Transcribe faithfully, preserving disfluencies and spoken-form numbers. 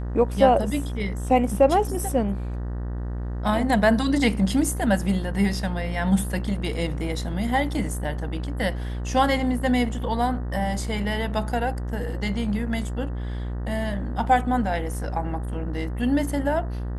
Ya Yoksa tabii s- ki sen kim istemez istemez? misin? Aynen, ben de onu diyecektim. Kim istemez villada yaşamayı, yani müstakil bir evde yaşamayı? Herkes ister tabii ki de. Şu an elimizde mevcut olan e, şeylere bakarak da dediğin gibi mecbur e, apartman dairesi almak zorundayız. Dün mesela